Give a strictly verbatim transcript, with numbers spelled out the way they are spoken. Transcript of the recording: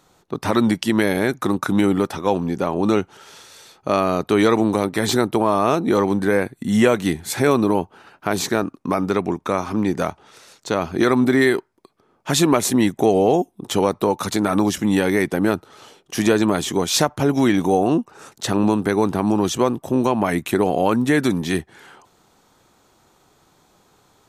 또 다른 느낌의 그런 금요일로 다가옵니다. 오늘 아, 또 여러분과 함께 한 시간 동안 여러분들의 이야기, 사연으로 한 시간 만들어 볼까 합니다. 자, 여러분들이 하실 말씀이 있고 저와 또 같이 나누고 싶은 이야기가 있다면 주저하지 마시고 샵 팔구일공, 장문 백 원, 단문 오십 원, 콩과 마이키로 언제든지